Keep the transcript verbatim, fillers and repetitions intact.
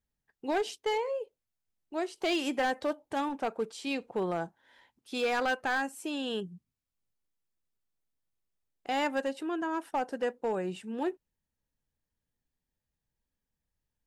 Gostei, gostei. Hidratou tanto a cutícula que ela tá assim. É, vou até te mandar uma foto depois. Muito.